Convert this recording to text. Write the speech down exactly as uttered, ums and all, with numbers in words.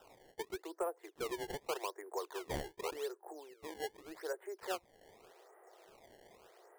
e tutta la ciccia viene trasformata in qualcos'altro, per cui dice la ciccia